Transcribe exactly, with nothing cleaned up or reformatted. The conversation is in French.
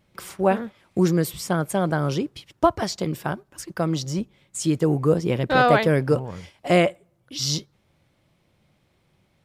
fois mm. où je me suis sentie en danger. Puis pas parce que j'étais une femme, parce que comme je dis, s'il était au gars, il aurait pu ah, attaquer ouais. un gars. Oh, ouais. euh, j...